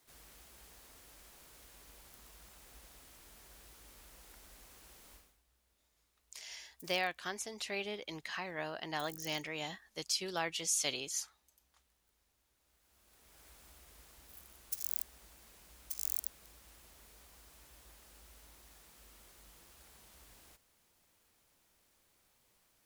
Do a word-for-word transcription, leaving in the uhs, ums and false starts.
They are concentrated in Cairo and Alexandria, the two largest cities.